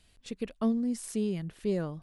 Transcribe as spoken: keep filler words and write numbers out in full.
She could only see and feel